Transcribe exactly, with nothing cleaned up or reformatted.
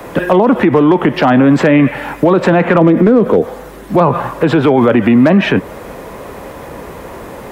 A lot of people look at China and saying, well, it's an economic miracle. Well, as has already been mentioned,